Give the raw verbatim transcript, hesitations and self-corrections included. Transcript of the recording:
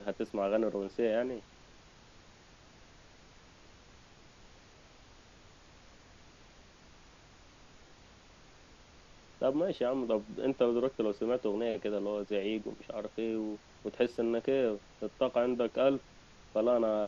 هتسمع اغاني رومانسيه يعني؟ طب ماشي يا عم. طب انت دلوقتي لو سمعت اغنيه كده اللي هو زعيق ومش عارف ايه و... وتحس انك ايه الطاقه عندك ألف، فلا انا